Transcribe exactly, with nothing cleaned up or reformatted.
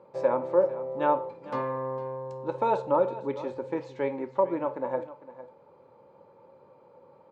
sound for it. Now, the first note, which is the fifth string, you're probably not going to have